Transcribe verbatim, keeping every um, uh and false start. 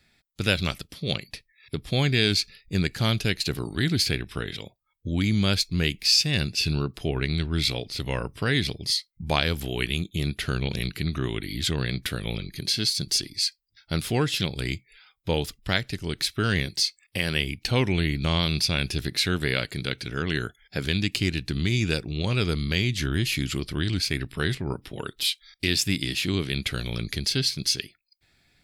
But that's not the point. The point is, in the context of a real estate appraisal, we must make sense in reporting the results of our appraisals by avoiding internal incongruities or internal inconsistencies. Unfortunately, both practical experience and a totally non-scientific survey I conducted earlier have indicated to me that one of the major issues with real estate appraisal reports is the issue of internal inconsistency.